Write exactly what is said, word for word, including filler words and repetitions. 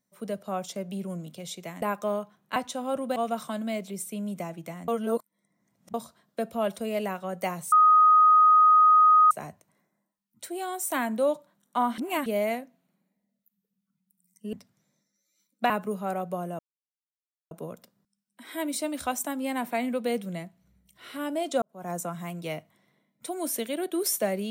پود پارچه بیرون می‌کشیدند. لقا، بچه‌ها رو به آقا و خانم ادریسی می‌دویدند. اورلوغ به پالتوی لقا دست زد. توی آن صندوق آهنگ ابروها را بالا برد. همیشه میخواستم یه نفر این رو بدونه. همه جا پر از آهنگه. تو موسیقی رو دوست داری؟